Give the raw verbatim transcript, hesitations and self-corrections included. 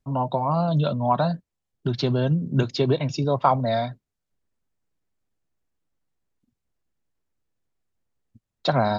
Nó có nhựa ngọt á, được chế biến được chế biến thành xì dầu phong nè. Chắc là